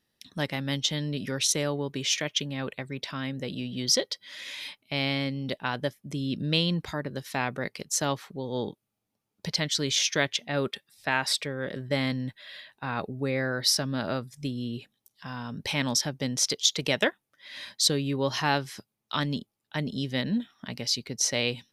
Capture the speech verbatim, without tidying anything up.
Like I mentioned, your sail will be stretching out every time that you use it. And uh, the, the main part of the fabric itself will potentially stretch out faster than uh, where some of the um, panels have been stitched together. So you will have une- uneven, I guess you could say,